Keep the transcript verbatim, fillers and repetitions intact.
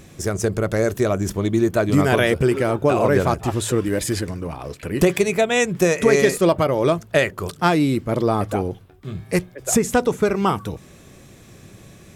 siamo sempre aperti alla disponibilità di, di una, una replica, qualora no, i fatti fossero diversi secondo altri. Tecnicamente tu hai eh... chiesto la parola, ecco, hai parlato mm. e esatto. sei stato fermato.